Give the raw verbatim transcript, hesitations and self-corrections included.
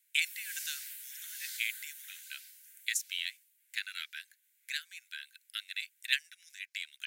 എന്റെ അടുത്ത് മൂന്നാല് A T എമ്മുകളുണ്ട്. S B I, Canara bank, Gramin bank, അങ്ങനെ രണ്ട് മൂന്ന് എ ടി എമ്മുകൾ.